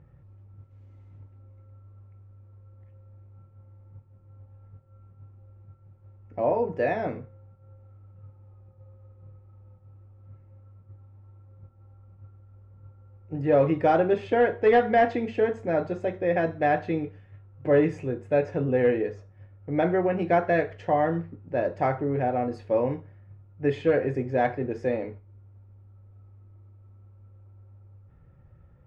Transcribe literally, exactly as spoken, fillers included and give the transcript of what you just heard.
Oh, damn. Yo, he got him a shirt. They have matching shirts now, just like they had matching bracelets. That's hilarious. Remember when he got that charm that Takeru had on his phone? The shirt is exactly the same.